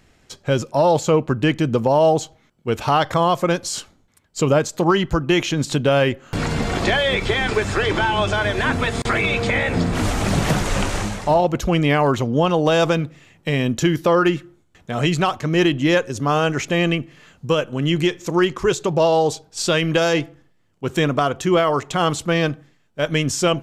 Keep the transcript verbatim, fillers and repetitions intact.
has also predicted the Vols with high confidence. So that's three predictions today. Today he can with three vowels on him, not with three he can. All between the hours of one eleven and two thirty. Now he's not committed yet, is my understanding, but when you get three crystal balls same day within about a two hour time span, that means something